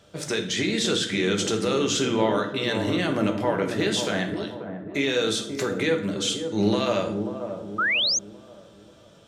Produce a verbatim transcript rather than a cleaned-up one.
that Jesus gives to those who are in Him and a part of His family is forgiveness, love,